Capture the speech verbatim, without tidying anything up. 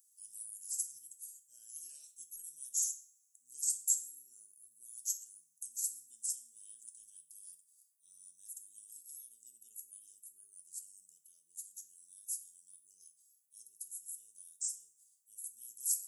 an Nerdist. I mean, uh, he, yeah. he pretty much listened to or, or watched or consumed in some way everything I did. Um, after, you know, he, he had a little bit of a radio career of his own, but uh, was injured in an accident and not really able to fulfill that. So, you know, for me, this is